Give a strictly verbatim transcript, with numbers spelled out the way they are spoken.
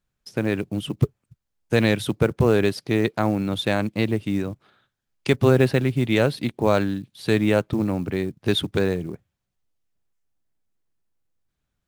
Tener un super, tener superpoderes que aún no se han elegido. ¿Qué poderes elegirías y cuál sería tu nombre de superhéroe?